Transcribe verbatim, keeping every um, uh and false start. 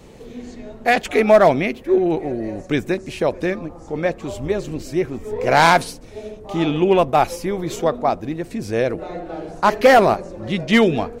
Ética e moralmente, o, o presidente Michel Temer comete os mesmos erros graves que Lula da Silva e sua quadrilha fizeram. Aquela de Dilma,